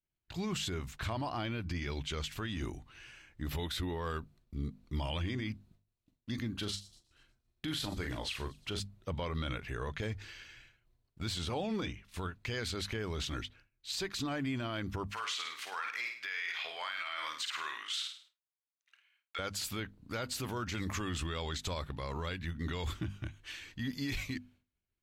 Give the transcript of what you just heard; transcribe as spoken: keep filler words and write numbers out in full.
exclusive Kama Ina deal just for you. You folks who are Malahini, you can just do something else for just about a minute here, okay? This is only for K S S K listeners. six dollars and ninety-nine cents per person for an eight-day Hawaiian Islands cruise. That's the that's the Virgin cruise we always talk about, right? You can go, you, you